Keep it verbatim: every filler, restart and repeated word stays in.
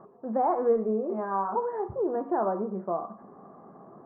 That really? Yeah. Oh, I think you mentioned about this before.